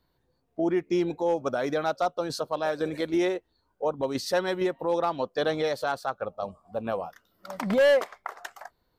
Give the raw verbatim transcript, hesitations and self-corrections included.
पूरी टीम को बधाई देना चाहता हूँ इस सफल आयोजन के लिए, और भविष्य में भी ये प्रोग्राम होते रहेंगे ऐसा आशा करता हूँ। धन्यवाद। ये